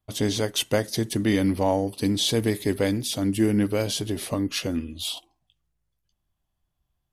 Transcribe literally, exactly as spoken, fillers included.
but is expected to be involved in civic events and university functions.